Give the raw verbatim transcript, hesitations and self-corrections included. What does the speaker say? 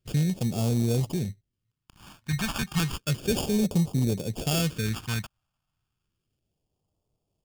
King from R U S D. The district has officially completed a child day study